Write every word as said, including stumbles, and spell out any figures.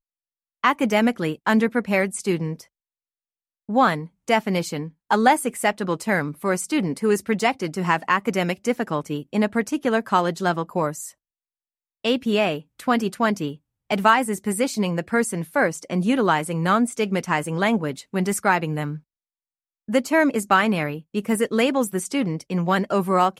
Academically underprepared student. one. Definition: a less acceptable term for a student who is projected to have academic difficulty in a particular college-level course. A P A, twenty twenty, advises positioning the person first and utilizing non-stigmatizing language when describing them. The term is binary because it labels the student in one overall